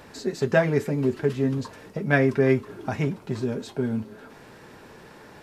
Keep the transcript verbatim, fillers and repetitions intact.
It's a daily thing with pigeons. It may be a heaped dessert spoon.